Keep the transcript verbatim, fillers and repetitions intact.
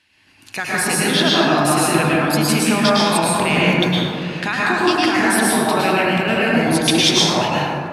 Kako se država nosi prema muzici kao školskom predmetu? Kako i kada su otvorene prve muzičke škole?